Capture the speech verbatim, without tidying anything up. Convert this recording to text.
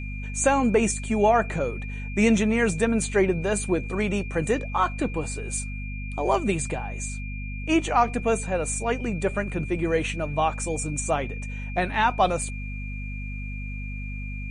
Sound-based Q R code. The engineers demonstrated this with three D printed octopuses. I love these guys. Each octopus had a slightly different configuration of voxels inside it. An app on a